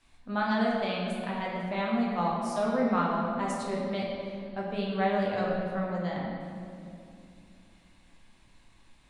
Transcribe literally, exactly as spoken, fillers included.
Among other things, I had the family vault so remodeled as to admit of being readily opened from within.